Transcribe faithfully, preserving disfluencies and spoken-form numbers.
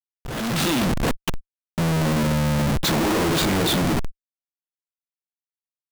Sí. Seguro que sería así.